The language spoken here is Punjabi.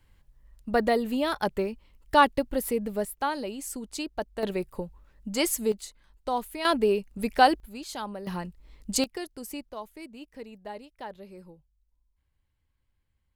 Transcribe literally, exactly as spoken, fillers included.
ਬਦਲਵੀਆਂ ਅਤੇ ਘੱਟ ਪ੍ਰਸਿੱਧ ਵਸਤਾਂ ਲਈ ਸੂਚੀ ਪੱਤਰ ਵੇਖੋ, ਜਿਸ ਵਿੱਚ ਤੋਹਫ਼ਿਆਂ ਦੇ ਵਿਕਲਪ ਵੀ ਸ਼ਾਮਲ ਹਨ, ਜੇਕਰ ਤੁਸੀਂ ਤੋਹਫ਼ੇ ਦੀ ਖ਼ਰੀਦਦਾਰੀ ਕਰ ਰਹੇ ਹੋ।